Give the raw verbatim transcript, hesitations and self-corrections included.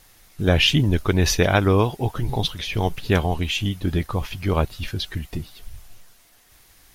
La Chine ne connaissait alors aucune construction en pierre enrichie de décors figuratifs sculptés.